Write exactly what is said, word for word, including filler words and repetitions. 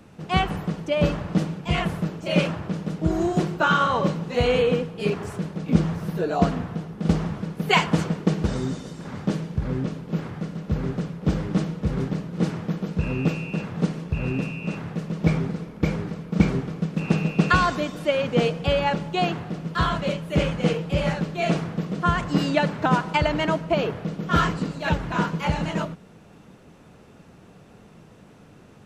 S T, S T, U V, W, X, Y, Z. A, B, C, D, E, F, G. A, B, C, D, E, F, G. H, I, J, K, L, M, N, O, P. H, I, J, K, L, M, N, O, P.